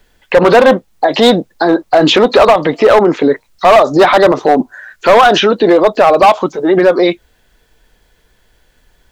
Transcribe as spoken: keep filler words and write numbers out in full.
كمدرب اكيد انشيلوتي اضعف بكتير قوي من فليك، خلاص دي حاجه مفهومه. فهو انشيلوتي بيغطي على ضعفه التدريبي ده بايه؟